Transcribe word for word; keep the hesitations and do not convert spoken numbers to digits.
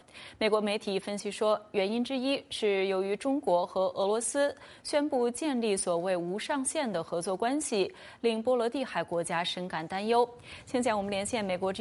美国媒体分析说，原因之一是由于中国和俄罗斯宣布建立所谓无上限的合作关系，令波罗的海国家深感担忧。现在我们连线美国